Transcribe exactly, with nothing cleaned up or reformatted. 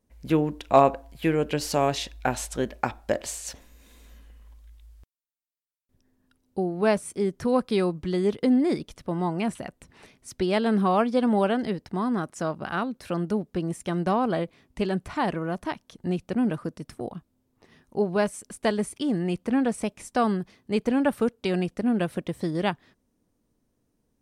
gjord av Eurodressage Astrid Appels. O S i Tokyo blir unikt på många sätt. Spelen har genom åren utmanats av allt från dopingskandaler till en terrorattack nittonhundrasjuttiotvå. O S ställdes in nittonhundrasexton, nittonhundrafyrtio och nittonhundrafyrtiofyra